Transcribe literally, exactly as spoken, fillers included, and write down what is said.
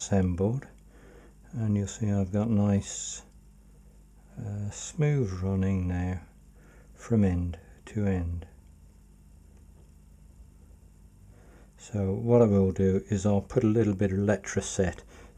assembled, and you'll see I've got nice uh, smooth running now from end to end. So what I will do is I'll put a little bit of Letraset